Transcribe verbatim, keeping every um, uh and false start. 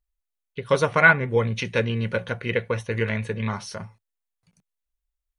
Che cosa faranno i buoni cittadini per capire queste violenze di massa?